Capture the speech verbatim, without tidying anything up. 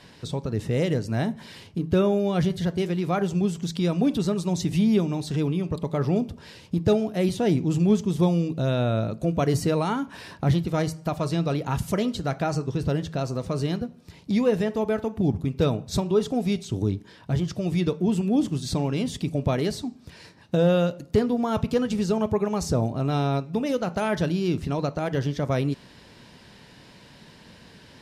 O pessoal está de férias, né? Então, a gente já teve ali vários músicos que há muitos anos não se viam, não se reuniam para tocar junto. Então, é isso aí. Os músicos vão uh, comparecer lá. A gente vai estar fazendo ali à frente da casa, do restaurante Casa da Fazenda. E o evento é aberto ao público. Então, são dois convites, Rui. A gente convida os músicos de São Lourenço que compareçam, uh, tendo uma pequena divisão na programação. Na, no meio da tarde, ali, final da tarde, a gente já vai...